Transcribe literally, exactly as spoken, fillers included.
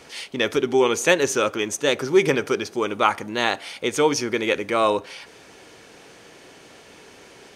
you know, put the ball on the centre circle instead, because we're going to put this ball in the back of the net. It's obviously we're going to get the goal.